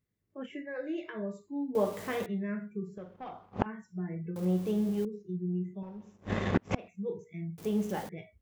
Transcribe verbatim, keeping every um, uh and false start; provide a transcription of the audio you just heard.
Fortunately, our school were kind enough to support us by donating used uniforms, textbooks, and things like that.